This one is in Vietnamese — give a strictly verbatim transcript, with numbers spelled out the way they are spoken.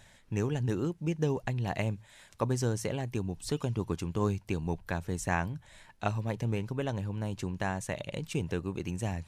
Nếu là nữ, biết đâu anh là em. Còn bây giờ sẽ là tiểu mục rất quen thuộc của chúng tôi, tiểu mục Cà phê sáng. À, Hồng Hạnh thân mến, không biết là ngày hôm nay chúng ta sẽ chuyển tới quý vị thính giả